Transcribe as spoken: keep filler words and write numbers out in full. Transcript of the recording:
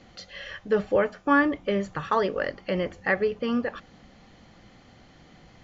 The fourth one is the Hollywood, and it's everything that